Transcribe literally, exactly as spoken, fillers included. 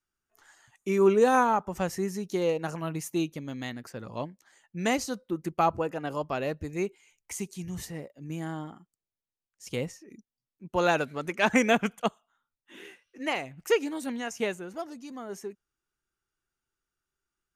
Η Ιουλία αποφασίζει και να γνωριστεί και με μένα, ξέρω εγώ, μέσω του τυπά που έκανα εγώ παρέ, επειδή ξεκινούσε μία σχέση. Πολλά ερωτηματικά είναι αυτό. Ναι, ξεκινούσε μια σχέση. Πάντως και είμαστε...